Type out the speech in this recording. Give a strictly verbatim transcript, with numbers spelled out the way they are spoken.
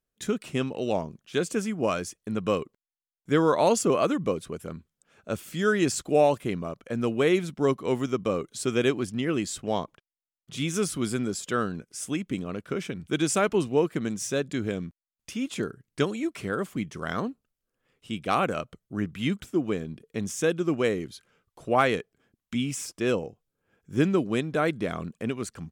took him along, just as he was, in the boat. There were also other boats with him. A furious squall came up, and the waves broke over the boat so that it was nearly swamped. Jesus was in the stern, sleeping on a cushion. The disciples woke him and said to him, "Teacher, don't you care if we drown?" He got up, rebuked the wind, and said to the waves, "Quiet, be still." Then the wind died down, and it was completely